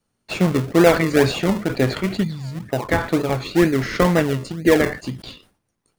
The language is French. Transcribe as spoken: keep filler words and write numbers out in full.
La notion de polarisation peut être utilisée pour cartographier le champ magnétique galactique.